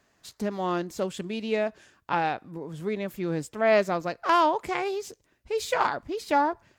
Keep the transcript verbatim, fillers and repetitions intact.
him on social media. I was reading a few of his threads. I was like, oh, okay, he's he's sharp. He's sharp.